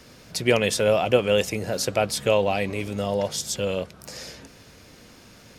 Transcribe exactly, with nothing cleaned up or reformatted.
To be honest, I don't, I don't really think that's a bad scoreline, even though I lost. So